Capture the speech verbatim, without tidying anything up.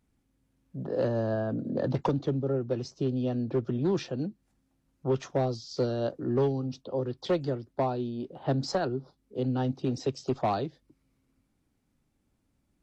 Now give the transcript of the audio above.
uh, the contemporary Palestinian revolution, which was uh, launched or triggered by himself in nineteen sixty-five.